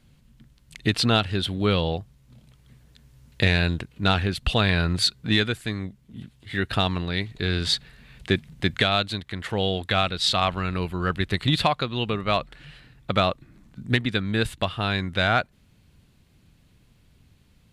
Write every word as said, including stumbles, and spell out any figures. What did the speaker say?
it's not his will and not his plans. The other thing you hear commonly is that, that God's in control, God is sovereign over everything. Can you talk a little bit about about maybe the myth behind that?